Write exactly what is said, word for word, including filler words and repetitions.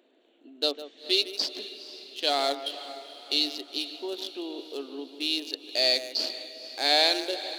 The fixed charge is equals to rupees X and